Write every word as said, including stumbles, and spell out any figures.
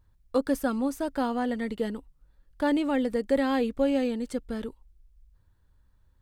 ఒక సమోసా కావాలనడిగాను, కానీ వాళ్ళ దగ్గర అయిపోయాయని చెప్పారు.